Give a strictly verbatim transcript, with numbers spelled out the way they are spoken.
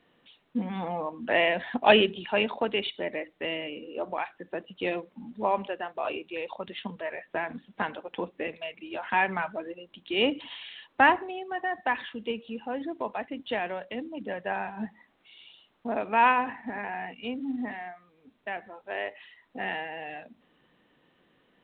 به آیدی های خودش برسه یا مؤسساتی که وام دادن به آیدی های خودشون برسن، مثل صندوق توسعه ملی یا هر موارد دیگه. بعد می اومدن بخشودگی های رو بابت جرائم میدادن و این در واقع